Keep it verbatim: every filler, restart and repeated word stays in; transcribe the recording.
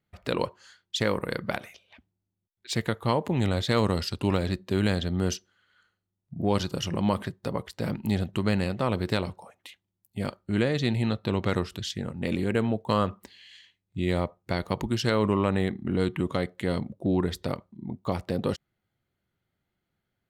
vaihtelua seurojen välillä. Sekä kaupungilla ja seuroissa tulee sitten yleensä myös vuositasolla maksettavaksi tämä niin sanottu Venäjän talvitelakointi. Ja yleisin hinnoitteluperuste siinä on neliöiden mukaan. Ja pääkaupunkiseudulla niin löytyy kaikkea kuudesta kahteentoista